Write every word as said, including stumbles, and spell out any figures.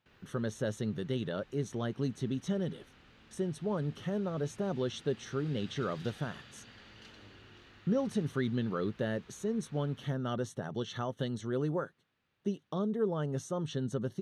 from assessing the data is likely to be tentative, since one cannot establish the true nature of the facts. Milton Friedman wrote that since one cannot establish how things really work, the underlying assumptions of a